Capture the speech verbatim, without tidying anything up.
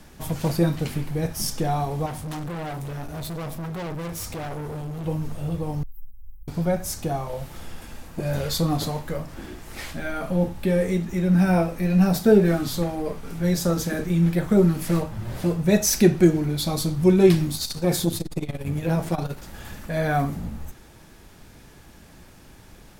Varför patienter fick vätska och varför man gav, alltså varför man gav vätska och hur de, hur de på vätska och eh, sådana saker. Eh, och eh, i, i, den här, i den här studien så visade sig att indikationen för, för vätskebolus, alltså volymsresuscitering i det här fallet, eh,